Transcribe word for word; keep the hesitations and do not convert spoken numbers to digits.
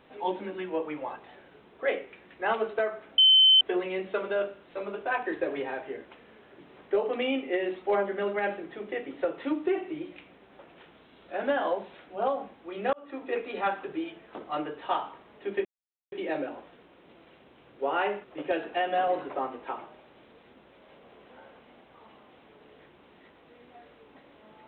ultimately what we want. Great. Now let's start filling in some of the some of the factors that we have here. Dopamine is four hundred milligrams and two fifty. So two fifty milliliters, well, we know two fifty has to be on the top. two fifty milliliters. Why? Because mLs is on the top.